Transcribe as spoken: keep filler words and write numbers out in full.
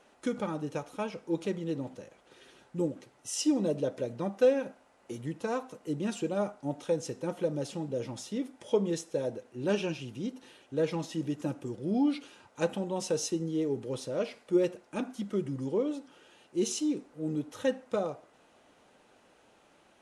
que par un détartrage au cabinet dentaire. Donc, si on a de la plaque dentaire et du tartre, eh bien cela entraîne cette inflammation de la gencive. Premier stade, la gingivite. La gencive est un peu rouge, a tendance à saigner au brossage, peut être un petit peu douloureuse. Et si on ne traite pas